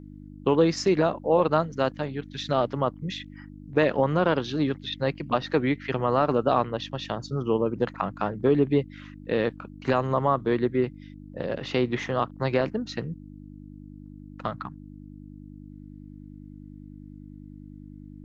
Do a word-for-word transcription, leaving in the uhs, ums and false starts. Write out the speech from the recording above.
Dolayısıyla oradan zaten yurt dışına adım atmış ve onlar aracılığıyla yurt dışındaki başka büyük firmalarla da anlaşma şansınız olabilir kanka. Hani böyle bir e, planlama, böyle bir e, şey düşün aklına geldi mi senin kankam?